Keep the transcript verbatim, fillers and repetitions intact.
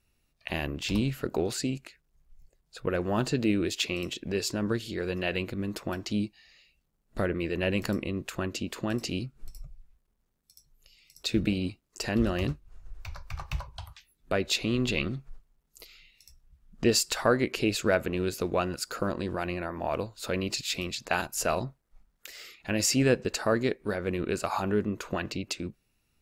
and G for goal seek. So what I want to do is change this number here, the net income in twenty, pardon me, the net income in twenty twenty to be ten million by changing this target case revenue is the one that's currently running in our model. So I need to change that cell. And I see that the target revenue is one hundred twenty-two